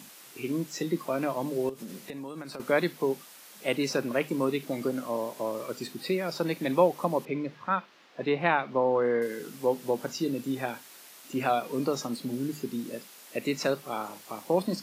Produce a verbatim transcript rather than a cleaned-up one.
hen til det grønne område. Den måde, man så gør det på, er det så den rigtige måde, det kan man gå ind og, og, og diskutere og sådan, ikke? Men hvor kommer pengene fra? Og det er her, hvor, øh, hvor, hvor partierne de har, de har undret sig en smule, fordi at, at det er taget fra, fra forsknings